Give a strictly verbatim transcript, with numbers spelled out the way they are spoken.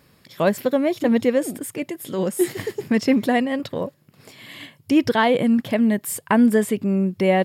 Ich räuspere mich, damit ihr wisst, es geht jetzt los mit dem kleinen Intro. Die drei in Chemnitz Ansässigen der